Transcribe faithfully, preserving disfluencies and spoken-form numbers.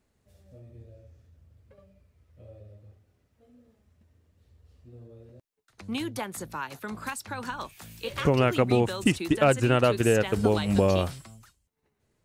Thôi đi rồi. New Densify from Crest Pro Health. It actively rebuilds tooth density to extend the life of teeth.